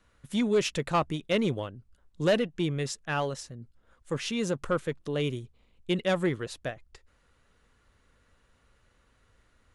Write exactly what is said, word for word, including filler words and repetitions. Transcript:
If you wish to copy anyone, let it be Miss Allison, for she is a perfect lady in every respect.